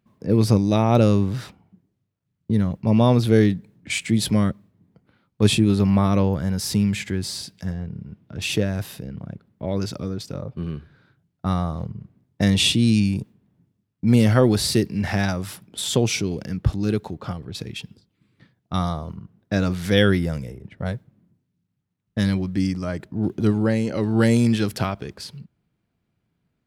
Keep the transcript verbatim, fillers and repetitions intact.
it was a lot of, you know, my mom was very street smart, but she was a model and a seamstress and a chef and like all this other stuff. Mm-hmm. Um, and she, me and her would sit and have social and political conversations um, at a very young age, right? And it would be like r- the range, a range of topics.